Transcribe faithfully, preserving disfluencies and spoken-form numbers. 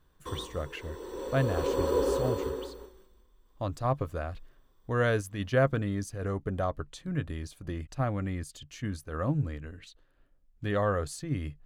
infrastructure by nationalist soldiers. On top of that, whereas the Japanese had opened opportunities for the Taiwanese to choose their own leaders, the R O C